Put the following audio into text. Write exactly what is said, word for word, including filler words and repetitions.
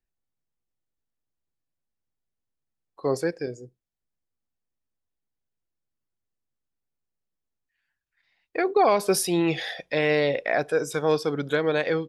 Com certeza. Eu gosto, assim, é, até você falou sobre o drama, né? Eu